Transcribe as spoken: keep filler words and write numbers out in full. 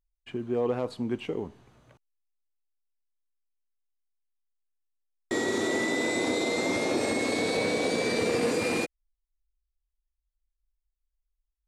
should be able to have some good showing.